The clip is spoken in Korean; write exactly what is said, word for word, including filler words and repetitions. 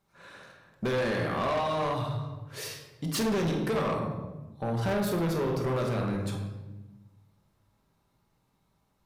네, 아, 이쯤 되니까 어, 사연 속에서 드러나지 않은 정,